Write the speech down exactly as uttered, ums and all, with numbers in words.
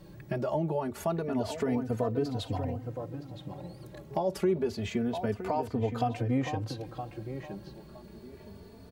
and the ongoing fundamental strength of our business model. All three business units made profitable contributions.